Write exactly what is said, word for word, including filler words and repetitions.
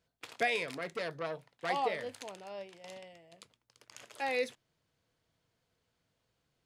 Bam, right there, bro. Right oh, there. Oh, this one. Oh, yeah. Hey, it's